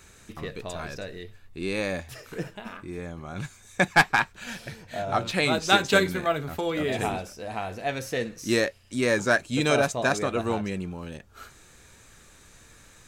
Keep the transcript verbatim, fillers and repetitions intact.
You I'm a bit parties, tired, don't you? Yeah, yeah, man. um, I've changed. That, that joke's been running for four I've, years. I've it has. It has. Ever since. Yeah, yeah, Zach. You know that's that's not the real had. me anymore, innit?